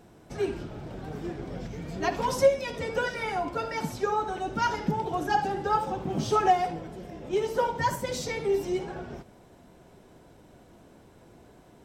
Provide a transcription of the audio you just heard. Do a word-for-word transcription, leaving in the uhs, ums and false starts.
La consigne était donnée aux commerciaux de ne pas répondre aux appels d'offres pour Cholet. Ils ont asséché l'usine.